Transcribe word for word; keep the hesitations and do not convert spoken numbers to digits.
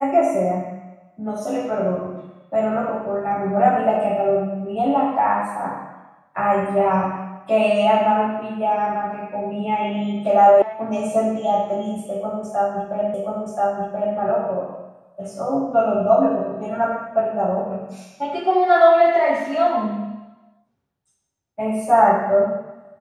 que sea, no se le perdona, pero loco, con la mejor amiga que hasta dormía en la casa, allá, que andaba en pijama, que comía ahí, que la veía cuando se sentía triste, cuando estaba enferma, cuando estaba enferma, loco. Eso es un dolor doble, porque tiene una pérdida doble. Es que es como una doble traición. Exacto.